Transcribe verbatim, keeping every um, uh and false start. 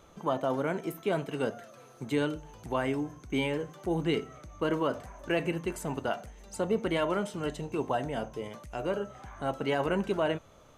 वातावरण इसके अंतर्गत जल, वायु, पेड़, पौधे, पर्वत, प्राकृतिक संपदा सभी पर्यावरण संरक्षण के उपाय में आते हैं। अगर पर्यावरण के बारे में